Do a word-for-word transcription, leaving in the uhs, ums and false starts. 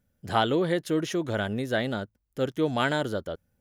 धालो हे चडश्यो घरांनी जायनात, तर त्यो मांडार जातात.